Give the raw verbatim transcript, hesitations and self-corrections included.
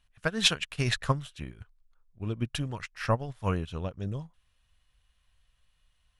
If any such case comes to you, will it be too much trouble for you to let me know?